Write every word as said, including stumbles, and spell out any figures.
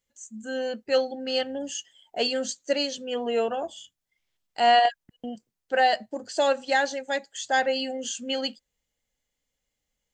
de pelo menos aí uns três mil euros, para, porque só a viagem vai-te custar aí uns mil e